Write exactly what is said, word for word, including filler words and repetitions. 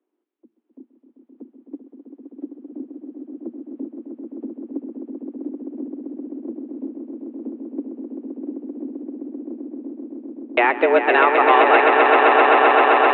Acting with an alcohol like